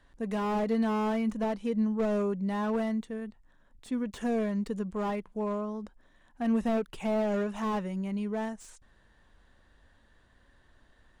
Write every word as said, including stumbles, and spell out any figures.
The guide and I into that hidden road now entered, to return to the bright world, and without care of having any rest.